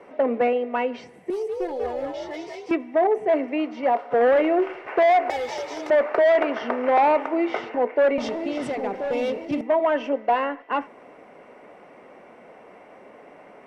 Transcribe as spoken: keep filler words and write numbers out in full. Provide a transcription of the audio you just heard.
Também mais cinco lanchas que vão servir de apoio, todas motores novos, motores de quinze H P, que vão ajudar a